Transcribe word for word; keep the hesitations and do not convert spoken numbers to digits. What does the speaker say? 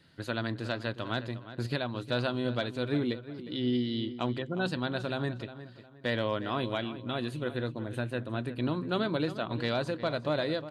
Es solamente salsa de tomate. Es que la mostaza a mí me parece horrible. Y aunque es una semana solamente. Pero no, igual, no, yo sí prefiero comer salsa de tomate, que no, no me molesta, aunque va a ser para toda la vida,